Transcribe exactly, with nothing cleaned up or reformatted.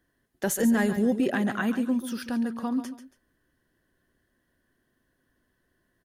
dass in Nairobi eine Einigung zustande kommt?